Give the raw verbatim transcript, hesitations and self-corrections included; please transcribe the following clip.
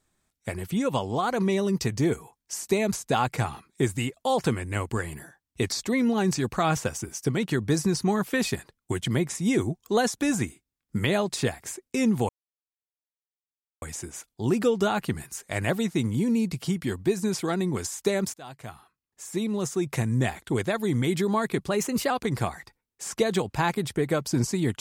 And if you have a lot of mailing to do, Stamps dot com is the ultimate no-brainer. It streamlines your processes to make your business more efficient, which makes you less busy. Mail checks, invoices, legal documents, and everything you need to keep your business running with Stamps dot com. Seamlessly connect with every major marketplace and shopping cart. Schedule package pickups and see your